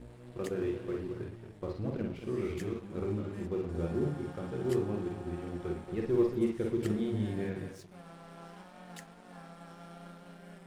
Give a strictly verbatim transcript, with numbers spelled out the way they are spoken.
батареи погибли. Посмотрим, что же ждет рынок в этом году, и в конце года, может быть, подведем итоги. Если у вас есть какое-то мнение или